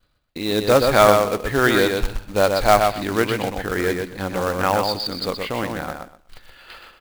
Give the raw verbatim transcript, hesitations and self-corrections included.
it does have a period that's half the original period, and our analysis ends up showing that.